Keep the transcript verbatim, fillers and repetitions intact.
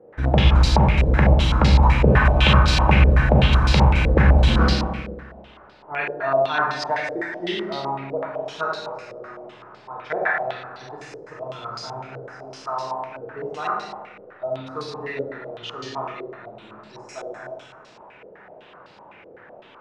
Alright, uh, I'm dyslexic. Um, what church was my church? I just put on a sound style at the baseline. Um, so today I'm going to show you how to get um, this side.